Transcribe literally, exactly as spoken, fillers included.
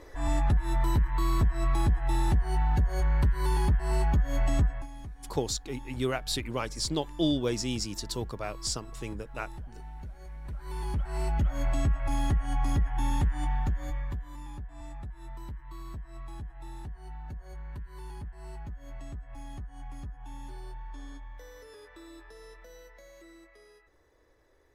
Of course, you're absolutely right. It's not always easy to talk about something that that.